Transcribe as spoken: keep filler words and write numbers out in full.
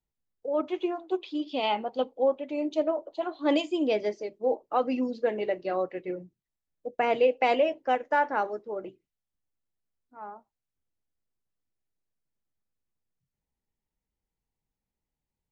Auto tune तो ठीक है, मतलब ऑटो ट्यून, चलो चलो हनी सिंह है जैसे, वो अब यूज करने लग गया ऑटो ट्यून। वो पहले पहले करता था वो थोड़ी। हाँ।